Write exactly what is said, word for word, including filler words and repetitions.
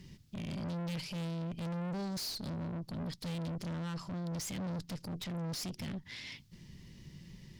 en un viaje en un bus o cuando estoy en el trabajo, donde sea, me gusta escuchar música